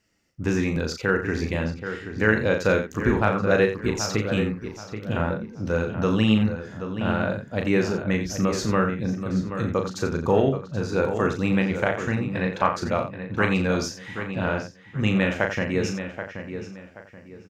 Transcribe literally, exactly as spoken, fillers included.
visiting those characters again. Very, uh, to, for people who haven't read it, it's taking uh, the the lean uh, ideas of maybe some most similar in, in, in books to The Goal as uh, for as lean manufacturing, and it talks about bringing those uh, lean manufacturing ideas